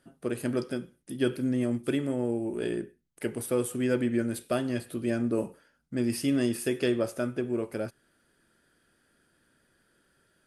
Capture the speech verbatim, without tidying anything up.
Por ejemplo, te- yo tenía un primo eh, que pues toda su vida vivió en España estudiando medicina y sé que hay bastante burocracia.